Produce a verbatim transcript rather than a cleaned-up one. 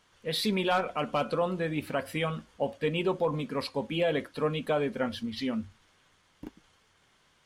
Es similar al patrón de difracción obtenido por microscopía electrónica de transmisión.